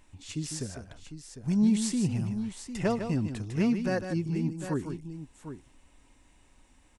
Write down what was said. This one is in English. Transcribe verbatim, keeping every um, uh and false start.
She said, when you see him, tell him to leave that evening free.